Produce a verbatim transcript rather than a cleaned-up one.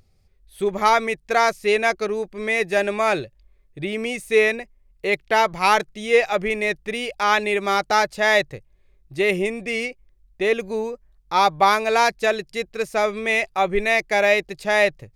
सुभामित्रा सेनक रूपमे जनमल, रिमी सेन एकटा भारतीय अभिनेत्री आ निर्माता छथि जे हिन्दी, तेलुगु आ बाङ्ग्ला चलचित्रसबमे अभिनय करैत छथि।